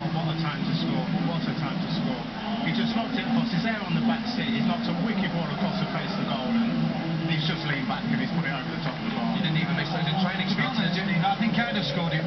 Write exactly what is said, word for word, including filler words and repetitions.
What a time to score, what a time to score. He just knocked it across, he's there on the back seat, he's knocked a wicked ball across the face of the goal, and he's just leaned back and he's put it over the top of the bar. He didn't even miss those in training. To be honest, I think I'd have scored it.